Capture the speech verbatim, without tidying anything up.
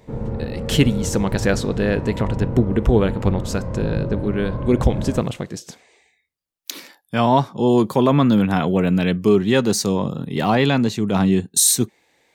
eh, kris, om man kan säga så. Det, det är klart att det borde påverka på något sätt. Det vore, det vore konstigt annars faktiskt. Ja, och kollar man nu den här åren när det började, så i Islanders gjorde han ju suck